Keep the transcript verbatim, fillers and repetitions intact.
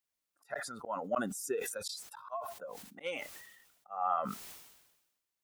Texans going one and six. That's just tough, though, man. Um,